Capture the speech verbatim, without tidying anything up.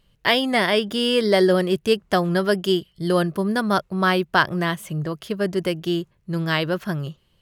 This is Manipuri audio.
ꯑꯩꯅ ꯑꯩꯒꯤ ꯂꯂꯣꯟ ꯏꯇꯤꯛ ꯇꯧꯅꯕꯒꯤ ꯂꯣꯟ ꯄꯨꯝꯅꯃꯛ ꯃꯥꯏ ꯄꯥꯛꯅ ꯁꯤꯡꯗꯣꯛꯈꯤꯕꯗꯨꯗꯒꯤ ꯅꯨꯡꯉꯥꯏꯕ ꯐꯪꯏ꯫